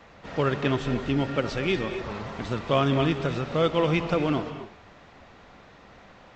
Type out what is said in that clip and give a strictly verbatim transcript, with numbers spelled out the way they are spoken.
por el que nos sentimos perseguidos. El sector animalista, el sector ecologista, bueno,